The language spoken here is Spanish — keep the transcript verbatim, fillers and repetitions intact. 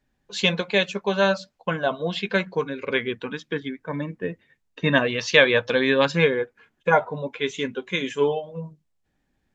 Siento que ha hecho cosas con la música y con el reggaetón específicamente que nadie se había atrevido a hacer. O sea, como que siento que hizo